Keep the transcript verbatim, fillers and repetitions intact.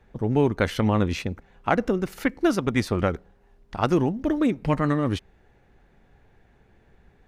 ரொம்ப ஒரு கஷ்டமான விஷயம். அடுத்து வந்து ஃபிட்னஸை பற்றி சொல்கிறாரு. அது ரொம்ப ரொம்ப இம்பார்ட்டண்டான விஷயம்.